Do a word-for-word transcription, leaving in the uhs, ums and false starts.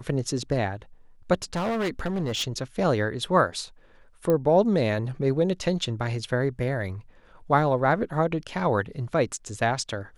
confidence is bad, but to tolerate premonitions of failure is worse, for a bold man may win attention by his very bearing, while a rabbit-hearted coward invites disaster.